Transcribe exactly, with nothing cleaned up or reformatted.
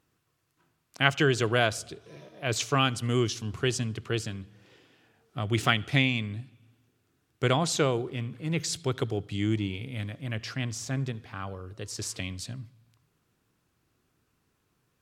After his arrest, as Franz moves from prison to prison, uh, we find pain, but also an inexplicable beauty and, and a transcendent power that sustains him.